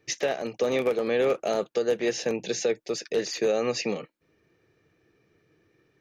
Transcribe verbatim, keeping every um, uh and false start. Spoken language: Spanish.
El guionista Antonio Palomero adaptó la pieza en tres actos "El ciudadano Simón".